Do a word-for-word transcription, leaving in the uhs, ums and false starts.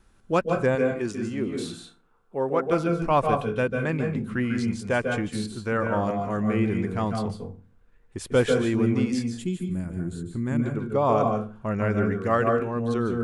What, what then is the use? Or what, or what does it profit that many decrees and statutes thereon are made in the council? Especially when these chief matters commanded of God are neither regarded nor observed.